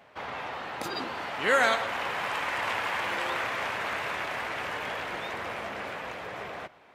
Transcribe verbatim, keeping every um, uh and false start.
You're out.